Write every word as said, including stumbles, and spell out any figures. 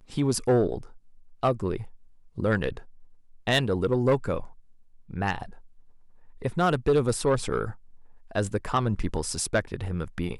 He was old, ugly, learned, and a little loco, mad, if not a bit of a sorcerer, as the common people suspected him of being.